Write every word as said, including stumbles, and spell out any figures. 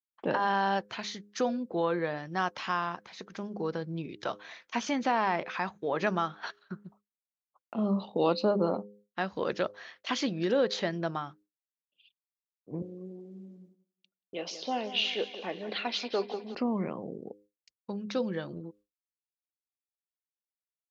对，啊，她是中国人，那她她是个中国的女的，她现在还活着吗？呃，活着的。还活着，她是娱乐圈的吗？嗯，也算是，反正他是一个公众人物。公众人物。